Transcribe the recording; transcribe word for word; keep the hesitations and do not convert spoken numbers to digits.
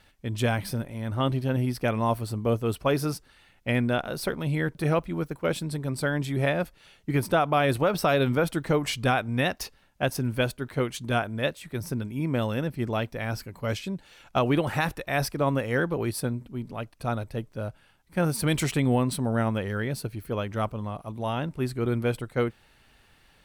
in Jackson and Huntington. He's got an office in both those places, and uh, certainly here to help you with the questions and concerns you have. You can stop by his website, investor coach dot net. That's investor coach dot net. You can send an email in if you'd like to ask a question. Uh, we don't have to ask it on the air, but we send. We'd like to kind of take the kind of some interesting ones from around the area. So if you feel like dropping a line, please go to investor coach.